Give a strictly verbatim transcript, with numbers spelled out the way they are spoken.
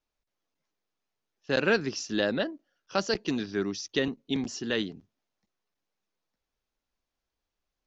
Terra deg-s laman xas akken drus kan i mmeslayen.